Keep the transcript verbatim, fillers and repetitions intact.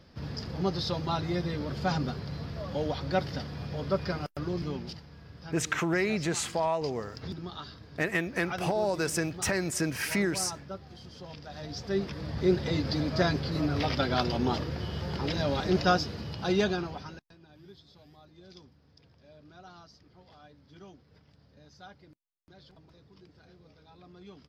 This courageous follower. And, and, and Paul, this intense and fierce.